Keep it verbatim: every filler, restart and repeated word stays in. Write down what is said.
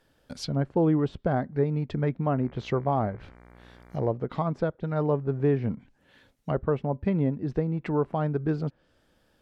And I fully respect they need to make money to survive. I love the concept and I love the vision. My personal opinion is they need to refine the business